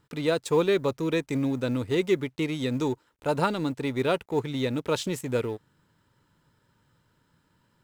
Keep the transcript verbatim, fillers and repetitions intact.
ಪ್ರಿಯ ಛೋಲೆ ಬತುರೆ ತಿನ್ನುವುದನ್ನು ಹೇಗೆ ಬಿಟ್ಟಿರಿ ಎಂದು ಪ್ರಧಾನಮಂತ್ರಿ ವಿರಾಟ್ ಕೊಹ್ಲಿಯನ್ನು ಪ್ರಶ್ನಿಸಿದರು.